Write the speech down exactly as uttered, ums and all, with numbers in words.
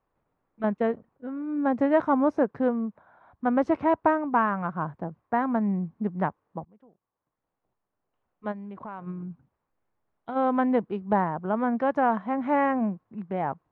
มันจะอืมมันจะได้ความรู้สึกคือมันไม่ใช่แค่แป้งบางอะค่ะแต่แป้งมันหนึบหนับบอกไม่ถูกมันมีความเออมันหนึบอีกแบบแล้วมันก็จะแห้งๆอีกแบบ